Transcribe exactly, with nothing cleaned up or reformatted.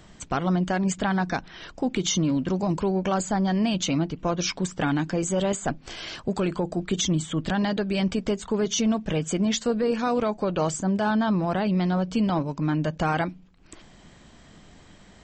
parlamentarnih stranaka. Kukić ni u drugom krugu glasanja neće imati podršku stranaka iz er es a. Ukoliko Kukić ni sutra ne dobije entitetsku većinu, predsjedništvo be i ha u roku od osam dana mora imenovati novog mandatara.